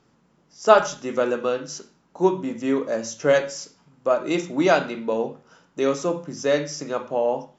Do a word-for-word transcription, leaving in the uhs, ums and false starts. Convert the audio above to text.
such developments could be viewed as threats but if we are nimble they also present Singapore